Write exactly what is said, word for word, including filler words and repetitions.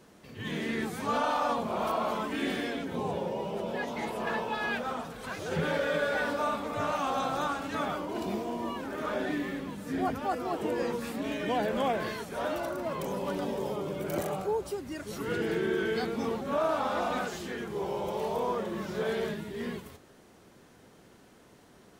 І слава від Бога, сила браття українці. Ноги, ноги. Кучу держу. Наші воїни.